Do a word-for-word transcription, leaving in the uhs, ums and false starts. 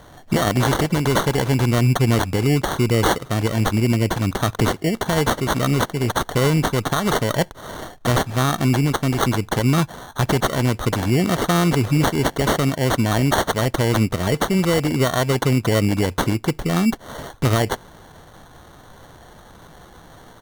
Ja, diese Gruppen des Stadtrechtsintendanten Thomas Bellot für das Radio eins Medienmagazin am Tag des Urteils des Landesgerichts Köln zur Tagesschau-App. Das war am siebenundzwanzigsten September, hat jetzt eine Präzisierung erfahren. So hieß es gestern aus Mainz, zweitausenddreizehn sei die Überarbeitung der Mediathek geplant. Bereits